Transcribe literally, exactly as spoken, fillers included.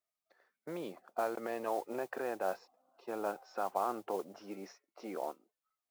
Mi, almenaŭ, ne kredas, ke la savanto diris tion.